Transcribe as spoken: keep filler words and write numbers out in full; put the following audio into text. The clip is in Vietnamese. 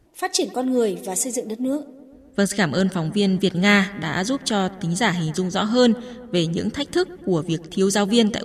phát triển con người và xây dựng đất nước. Vâng, cảm ơn phóng viên Việt Nga đã giúp cho thính giả hình dung rõ hơn về những thách thức của việc thiếu giáo viên tại